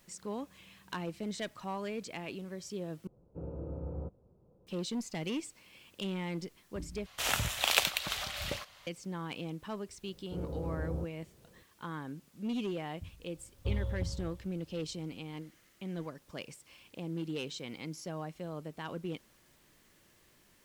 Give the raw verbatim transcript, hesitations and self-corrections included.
School. I finished up college at University of Education Studies, and what's different, it's not in public speaking or with um, media, it's interpersonal communication and in the workplace and mediation, and so I feel that that would be an